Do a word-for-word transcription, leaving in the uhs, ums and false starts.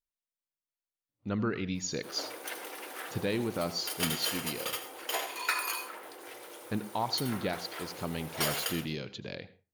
Number eighty-six. Today with us in the studio. An awesome guest is coming to our studio today.